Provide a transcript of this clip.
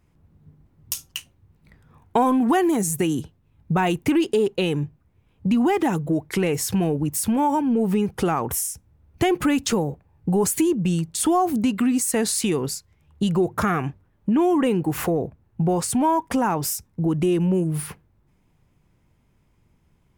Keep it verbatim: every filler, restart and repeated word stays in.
On Wednesday, by three a.m, the weather go clear small with small moving clouds. Temperature go still be twelve degrees Celsius. E go calm, no rain go fall, but small clouds go dey move.